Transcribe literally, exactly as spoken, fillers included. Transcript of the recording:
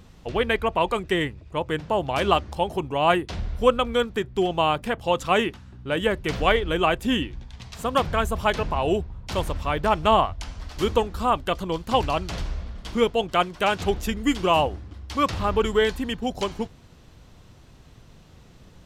เอาไว้ในกระเป๋ากางเกงเพราะเป็นเป้าหมายหลักของคนร้ายควรนำเงินติดตัวมาแค่พอใช้และแยกเก็บไว้หลายๆที่สำหรับการสะพายกระเป๋าต้องสะพายด้านหน้าหรือตรงข้ามกับถนนเท่านั้นเพื่อป้องกันการฉกชิงวิ่งราวเมื่อผ่านบริเวณที่มีผู้คนพลุก